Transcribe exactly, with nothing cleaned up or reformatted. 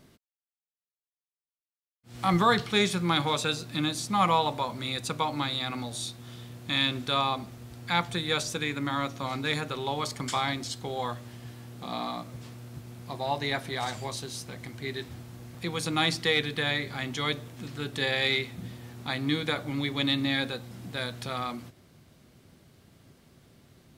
I'm very pleased with my horses, and it's not all about me, it's about my animals. And um, after yesterday, the marathon, they had the lowest combined score uh, of all the F E I horses that competed. It was a nice day today. I enjoyed the day. I knew that when we went in there that, that um,